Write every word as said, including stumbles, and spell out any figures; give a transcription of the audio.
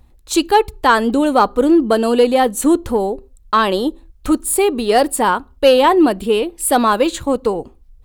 चिकट तांदूळ वापरून बनवलेल्या झुथो आणि थुत्से बिअरचा पेयांमध्ये समावेश होतो.